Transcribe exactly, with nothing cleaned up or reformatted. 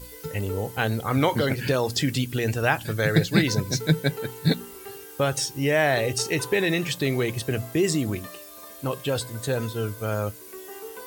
anymore, and I'm not going to delve too deeply into that for various reasons. But yeah, it's it's been an interesting week. It's been a busy week, not just in terms of uh,